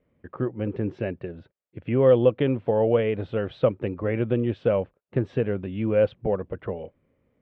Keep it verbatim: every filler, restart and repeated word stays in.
Recruitment incentives. If you are looking for a way to serve something greater than yourself, consider the U S Border Patrol.